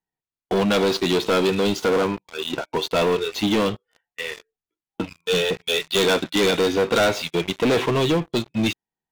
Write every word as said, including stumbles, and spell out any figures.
una vez que yo estaba viendo Instagram, ahí acostado en el sillón, eh, me, me llega, llega desde atrás y ve mi teléfono. Yo pues ni